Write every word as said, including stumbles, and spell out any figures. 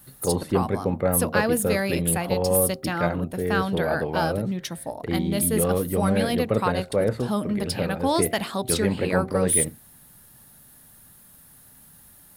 That's Todos the siempre problem. compran So I was papitas very Flaming excited to Hot, sit down with the picantes o founder of adobadas. Nutrafol, and this Y, y is a yo, yo, me, yo formulated product pertenezco a with eso potent porque la verdad es botanicals que that yo helps your siempre hair compro grow de que